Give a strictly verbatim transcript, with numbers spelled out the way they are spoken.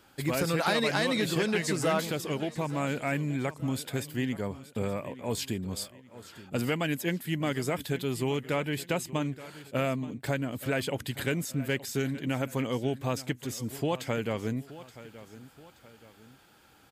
Da gibt es ja nun einige, einige nur, Gründe zu sagen, dass Europa mal einen Lackmustest weniger äh, ausstehen muss. Also wenn man jetzt irgendwie mal gesagt hätte, so dadurch, dass man ähm, keine, vielleicht auch die Grenzen weg sind innerhalb von Europas, gibt es einen Vorteil darin.